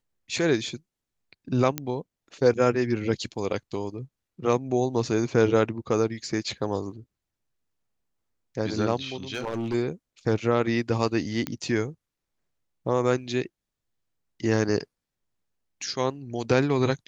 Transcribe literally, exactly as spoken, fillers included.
Şöyle düşün. Lambo Ferrari'ye bir rakip olarak doğdu. Lambo olmasaydı Ferrari bu kadar yükseğe çıkamazdı. Yani Güzel Lambo'nun düşünce. varlığı Ferrari'yi daha da iyi itiyor. Ama bence yani şu an model olarak